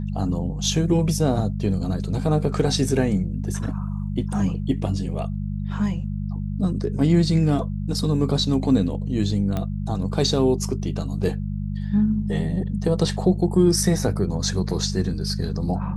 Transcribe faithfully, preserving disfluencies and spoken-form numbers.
あの、就労ビザっていうのがないとなかなか暮らしづらいんですね。一般の、はい。一般人は。はい。なので、まあ、友人が、その昔のコネの友人が、あの、会社を作っていたので、うん。えーで、私、広告制作の仕事をしているんですけれども、